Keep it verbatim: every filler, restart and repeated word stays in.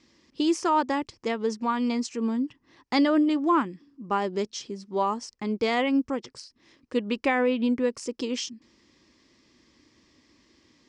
He saw that there was one instrument, and only one, by which his vast and daring projects could be carried into execution.